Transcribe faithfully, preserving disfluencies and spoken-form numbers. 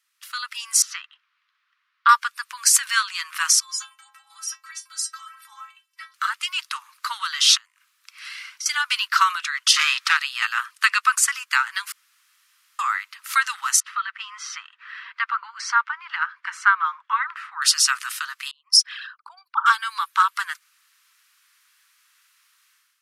Philippine Sea. Apat na pong civilian vessels ang bubuo sa Christmas convoy ng atin itong coalition. Sinabi ni Commodore J. Tariela, tagapagsalita ng Guard for the West Philippine Sea, na pag-uusapan nila kasama ang Armed Forces of the Philippines kung paano mapapanatili